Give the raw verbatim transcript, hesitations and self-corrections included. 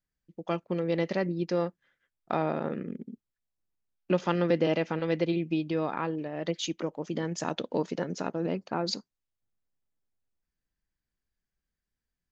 tipo qualcuno viene tradito, uhm, lo fanno vedere, fanno vedere il video al reciproco fidanzato o fidanzata del caso.